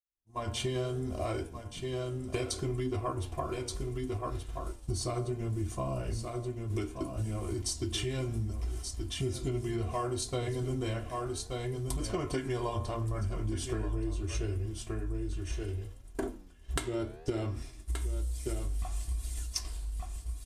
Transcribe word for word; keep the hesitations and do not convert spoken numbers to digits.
My chin, I, my chin, that's going to be the hardest part. That's going to be the hardest part. The sides are going to be fine. The sides are going to be fine. You know, it's the chin. It's the chin. It's going to be the hardest thing in the neck. Hardest thing in the neck. It's going to take me a long time to learn how to do straight razor shaving. Straight razor shaving. But, um, but, um,